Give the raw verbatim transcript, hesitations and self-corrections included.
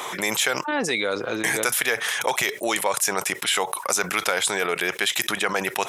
nincsen. Ez igaz, ez igaz. Tehát figyelj, oké, okay, új vakcinatípusok, az egy brutális nagy előrelépés, ki tudja, mennyi